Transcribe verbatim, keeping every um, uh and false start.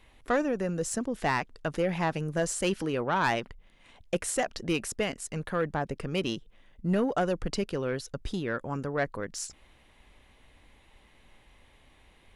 Further than the simple fact of their having thus safely arrived, except the expense incurred by the committee, no other particulars appear on the records.